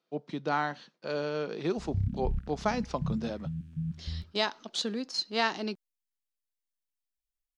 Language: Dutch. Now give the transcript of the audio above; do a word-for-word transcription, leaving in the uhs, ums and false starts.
waarop je daar uh, heel veel pro- profijt van kunt hebben. Ja, absoluut. Ja, en ik